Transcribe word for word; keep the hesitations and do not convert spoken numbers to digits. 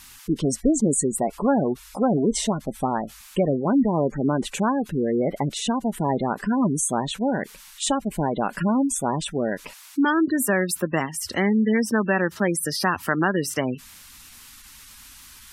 Because businesses that grow, grow with Shopify. Get a one dollar per month trial period at shopify.com slash work. Shopify.com slash work. Mom deserves the best, and there's no better place to shop for Mother's Day